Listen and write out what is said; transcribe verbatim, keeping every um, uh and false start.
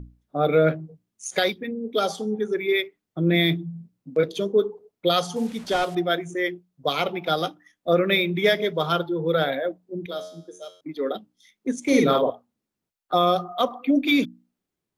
और Skype in classroom के जरिए हमने बच्चों को क्लासरूम की चार दीवारी से बाहर निकाला और उन्हें इंडिया के बाहर जो हो रहा है उन क्लासरूम के साथ भी जोड़ा। इसके अलावा अब क्योंकि